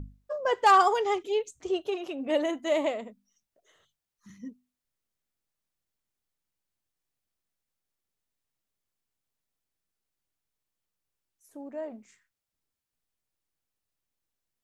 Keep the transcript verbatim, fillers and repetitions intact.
बताओ ना कि ठीक है कि गलत है। सूरज।